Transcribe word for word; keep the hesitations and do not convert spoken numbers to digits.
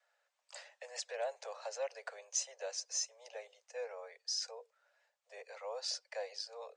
En Esperanto hazarde koincidas similaj literoj S de Ros kaj Z